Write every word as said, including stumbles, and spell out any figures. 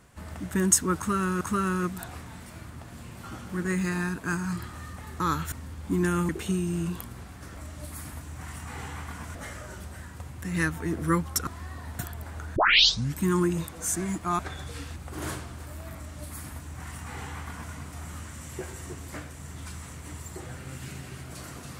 Been to a club, club where they had uh, off, you know, pee. They have it roped up. You can only see off.